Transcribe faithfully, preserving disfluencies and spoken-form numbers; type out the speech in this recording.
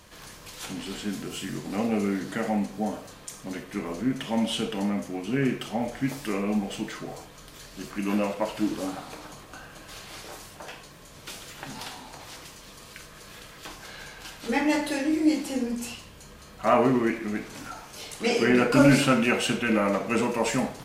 comme ça c'est le dossier gourmet. On avait eu quarante points en lecture à vue, trente-sept en imposé et trente-huit au morceau de choix. Des prix d'honneur partout. Hein. Même la tenue était notée. Ah oui, oui, oui. Mais oui, la tenue, c'est-à-dire c'était la, la présentation.